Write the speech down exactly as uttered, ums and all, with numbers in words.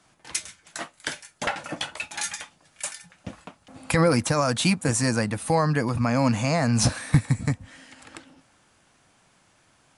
Can't really tell how cheap this is. I deformed it with my own hands.